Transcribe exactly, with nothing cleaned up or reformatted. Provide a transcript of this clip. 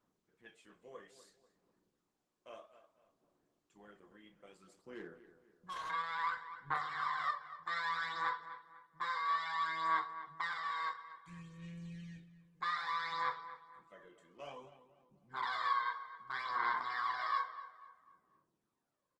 pitch your voice up to where the reed buzzes clear. If I go too low,